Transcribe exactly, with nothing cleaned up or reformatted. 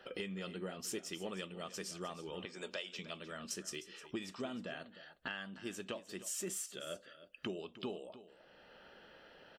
in the underground city, one of the underground cities around the world. He's in the Beijing underground city with his granddad and his adopted sister, Duo Duo.